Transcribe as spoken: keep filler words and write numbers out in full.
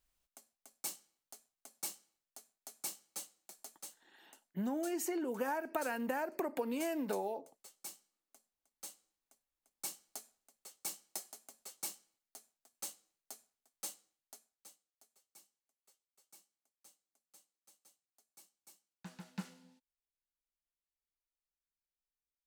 No es el lugar para andar proponiendo